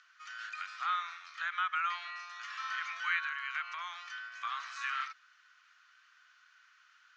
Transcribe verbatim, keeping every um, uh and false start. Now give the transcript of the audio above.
Tante ma blonde, et moi de lui répondre, pense un